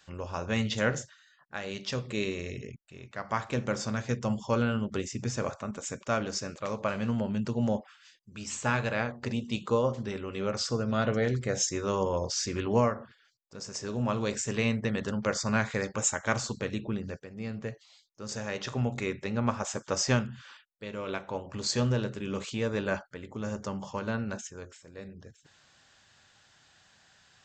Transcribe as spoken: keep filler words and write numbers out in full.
los Adventures, ha hecho que, que capaz que el personaje de Tom Holland en un principio sea bastante aceptable. O sea, ha entrado para mí en un momento como bisagra crítico del universo de Marvel que ha sido Civil War. Entonces ha sido como algo excelente meter un personaje, después sacar su película independiente. Entonces ha hecho como que tenga más aceptación. Pero la conclusión de la trilogía de las películas de Tom Holland ha sido excelente.